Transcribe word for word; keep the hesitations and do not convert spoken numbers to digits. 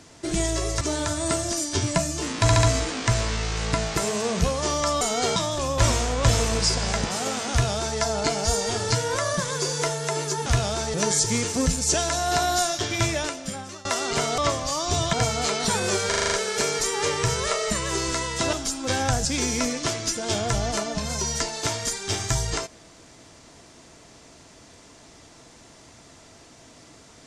Meskipun sekian lama Semra cinta.